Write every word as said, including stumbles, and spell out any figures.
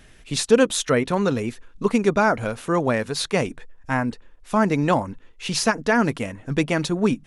She stood up straight on the leaf, looking about her for a way of escape, and, finding none, she sat down again and began to weep.